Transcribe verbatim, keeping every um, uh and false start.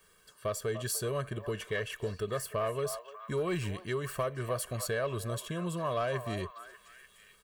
Faço a edição aqui do podcast Contando as Favas. E hoje, eu e Fábio Vasconcelos, nós tínhamos uma live